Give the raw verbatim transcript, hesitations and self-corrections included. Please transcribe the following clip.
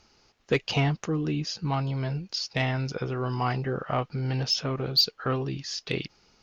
The Camp Release Monument stands as a reminder of Minnesota's early state.